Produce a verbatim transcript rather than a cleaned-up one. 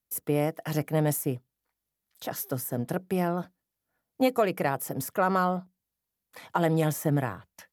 zpět a řekneme si, často jsem trpěl, několikrát jsem zklamal, ale měl jsem rád.